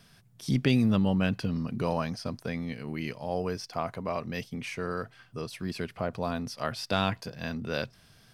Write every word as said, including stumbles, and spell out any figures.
Keeping the momentum going, something we always talk about, making sure those research pipelines are stocked and that